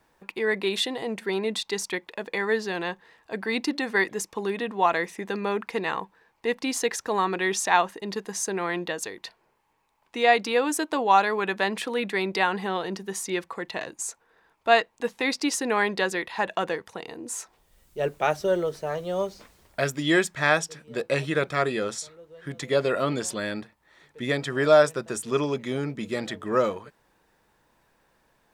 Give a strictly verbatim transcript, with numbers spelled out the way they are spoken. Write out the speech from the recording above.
Irrigation and Drainage District of Arizona agreed to divert this polluted water through the Mode Canal, fifty-six kilometers south into the Sonoran Desert. The idea was that the water would eventually drain downhill into the Sea of Cortez, but the thirsty Sonoran Desert had other plans. As the years passed, the ejidatarios, who together owned this land, began to realize that this little lagoon began to grow.